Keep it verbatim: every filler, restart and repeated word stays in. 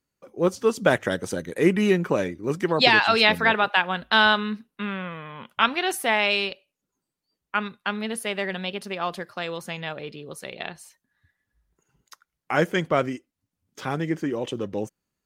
let's let's backtrack a second. A D and Clay. Let's give our yeah. Oh yeah, I forgot about that one. Um, mm, I'm gonna say, I'm I'm gonna say they're gonna make it to the altar. Clay will say no. A D will say yes. I think by the time they get to the altar, they're both